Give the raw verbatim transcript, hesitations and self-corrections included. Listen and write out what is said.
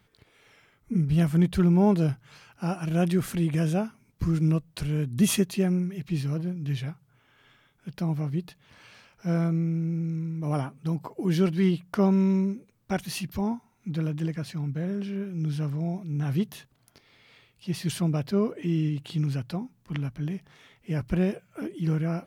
Bienvenue tout le monde à Radio Free Gaza pour notre dix-septième épisode déjà. Le temps va vite. Euh, voilà, donc aujourd'hui, comme participant de la délégation belge, nous avons Navid qui est sur son bateau et qui nous attend pour l'appeler. Et après, il y aura